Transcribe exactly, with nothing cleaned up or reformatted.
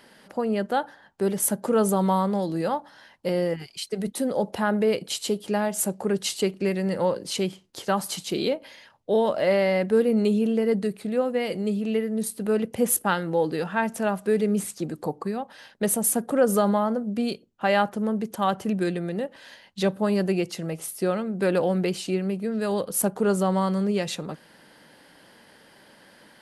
Japonya'da böyle sakura zamanı oluyor. Ee, işte bütün o pembe çiçekler, sakura çiçeklerini, o şey kiraz çiçeği, o e, böyle nehirlere dökülüyor ve nehirlerin üstü böyle pembe oluyor. Her taraf böyle mis gibi kokuyor. Mesela sakura zamanı bir hayatımın bir tatil bölümünü Japonya'da geçirmek istiyorum. Böyle on beş yirmi gün ve o sakura zamanını yaşamak.